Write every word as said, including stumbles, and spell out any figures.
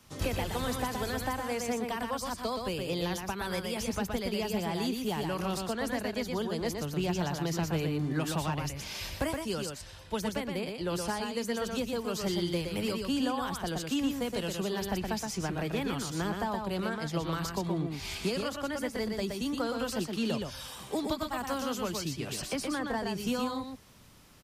¿Qué tal? ¿Cómo estás? Buenas tardes. Encargos a tope en las panaderías y pastelerías de Galicia. Los roscones de Reyes vuelven estos días a las mesas de los hogares. ¿Precios? Pues depende. Los hay desde los diez euros el de medio kilo hasta los quince, pero suben las tarifas si van rellenos. Nata o crema es lo más común. Y hay roscones de treinta y cinco euros el kilo. Un poco para todos los bolsillos. Es una tradición